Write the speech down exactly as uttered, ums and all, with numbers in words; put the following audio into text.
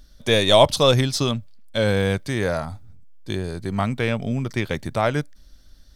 Det er, jeg optræder hele tiden. Øh, det, er, det, er, det er mange dage om ugen, og det er rigtig dejligt.